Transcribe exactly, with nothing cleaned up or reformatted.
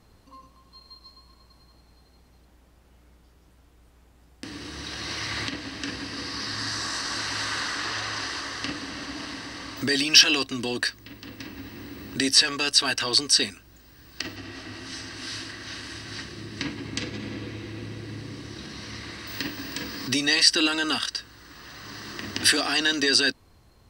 Berlin-Charlottenburg, Dezember zweitausendzehn. Die nächste lange Nacht. Für einen, der seit